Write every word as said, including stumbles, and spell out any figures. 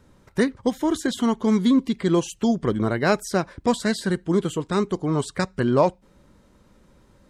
O forse sono convinti che lo stupro di una ragazza possa essere punito soltanto con uno scappellotto?